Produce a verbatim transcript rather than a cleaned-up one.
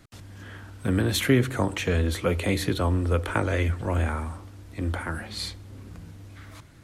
The Ministry of Culture is located on the Palais Royal in Paris.